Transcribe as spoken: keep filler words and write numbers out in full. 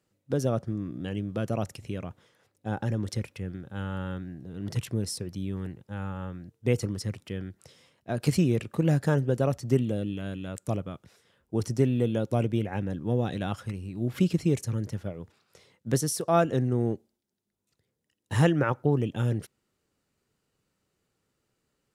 بزغت يعني مبادرات كثيرة. أنا مترجم، المترجمون السعوديون، بيت المترجم، كثير، كلها كانت مبادرات تدل الطلبة وتدل طالبي العمل وإلى آخره، وفي كثير ترى انتفعوا. بس السؤال إنه هل معقول الآن